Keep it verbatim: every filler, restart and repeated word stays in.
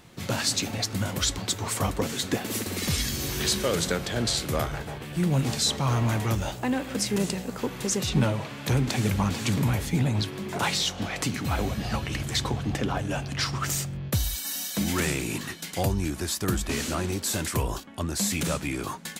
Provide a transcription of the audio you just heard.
Bastion is the man responsible for our brother's death. I suppose don't tend to survive. You want me to spy on my brother? I know it puts you in a difficult position. No, don't take advantage of my feelings. I swear to you, I will not leave this court until I learn the truth. Rain. All new this Thursday at nine, eight central on the C W.